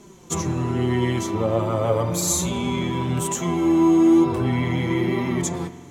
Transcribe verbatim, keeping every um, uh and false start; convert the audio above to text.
Street lamp seems to